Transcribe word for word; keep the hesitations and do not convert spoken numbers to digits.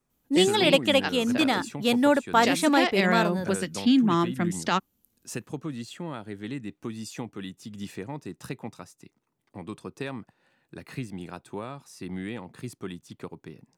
നിങ്ങൾ ഇടയ്ക്കിടയ്ക്ക് എന്തിനാ എന്നോട് പരുഷമായി പെരുമാറുന്നത്? Cette proposition a révélé des positions politiques différentes et très contrastées. En d'autres termes, la crise migratoire s'est muée en crise politique européenne.